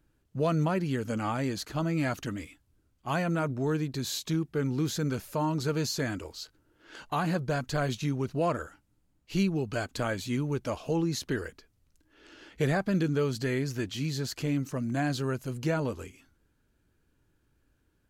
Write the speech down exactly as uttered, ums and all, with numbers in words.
One mightier than I is coming after me. I am not worthy to stoop and loosen the thongs of his sandals. I have baptized you with water. He will baptize you with the Holy Spirit." It happened in those days that Jesus came from Nazareth of Galilee.